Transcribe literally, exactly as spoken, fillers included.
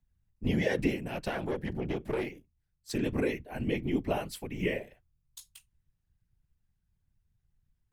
New Year Day na time where people dey pray, celebrate, and make new plans for the year.